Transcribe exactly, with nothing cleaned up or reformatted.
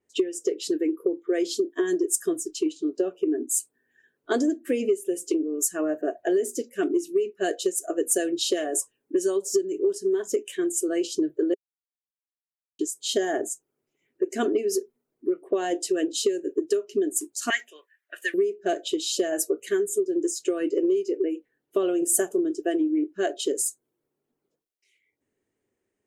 jurisdiction of incorporation and its constitutional documents. Under the previous listing rules, however, a listed company's repurchase of its own shares resulted in the automatic cancellation of the listed shares. The company was required to ensure that the documents of title of the repurchased shares were cancelled and destroyed immediately following settlement of any repurchase.